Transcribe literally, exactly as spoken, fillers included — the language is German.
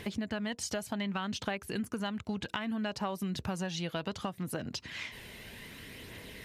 rechnet damit, dass von den Warnstreiks insgesamt gut hunderttausend Passagiere betroffen sind.